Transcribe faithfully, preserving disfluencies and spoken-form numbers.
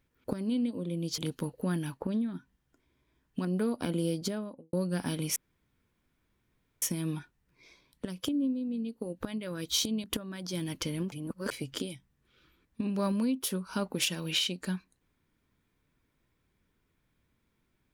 Kwa nini uliniacha nilipokuwa nakunywa? Mwandoo aliyejawa uoga alisema, lakini mimi niko upande wa chini to maji yanateremka kufikia. Mbwa mwitu hakushawishika.